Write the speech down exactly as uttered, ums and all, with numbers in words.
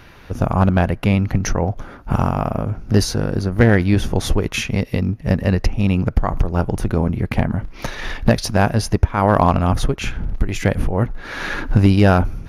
with uh, automatic gain control. Uh, this uh, is a very useful switch in, in, in attaining the proper level to go into your camera. Next to that is the power on and off switch. Pretty straightforward. The uh,